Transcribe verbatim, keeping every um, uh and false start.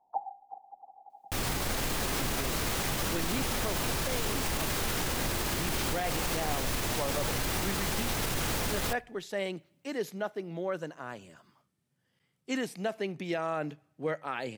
When we profane, we drag it down to our level. We reduce it. In effect, we're saying, it is nothing more than I am. It is nothing beyond where I